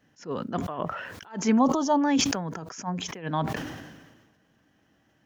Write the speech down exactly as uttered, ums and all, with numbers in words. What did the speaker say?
そう、なんか、あ、地元じゃない人もたくさん来てるなって。